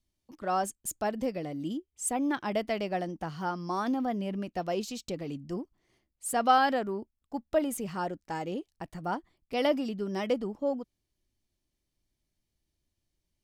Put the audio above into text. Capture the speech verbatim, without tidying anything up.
Cross ಸ್ಪರ್ಧೆಗಳಲ್ಲಿ ಸಣ್ಣ ಅಡೆತಡೆಗಳಂತಹ ಮಾನವ-ನಿರ್ಮಿತ ವೈಶಿಷ್ಟ್ಯಗಳಿದ್ದು, ಸವಾರರು ಕುಪ್ಪಳಿಸಿ ಹಾರುತ್ತಾರೆ ಅಥವಾ ಕೆಳಗಿಳಿದು ನಡೆದು ಹೋಗುತ್ತಾರೆ.